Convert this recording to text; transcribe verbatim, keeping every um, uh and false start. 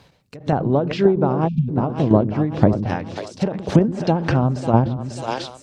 Get that luxury vibe without the luxury price tag. Hit up quince dot com slash